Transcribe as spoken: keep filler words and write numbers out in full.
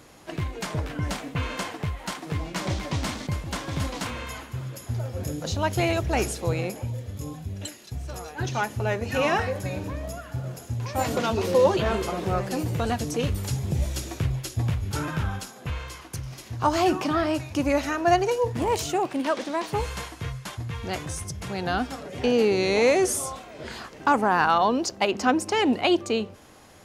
Shall I clear your plates for you? Trifle over here. Trifle number four, you are welcome. Bon appetit. Oh, hey, can I give you a hand with anything? Yeah, sure. Can you help with the raffle? Next winner is around eight times ten, eighty.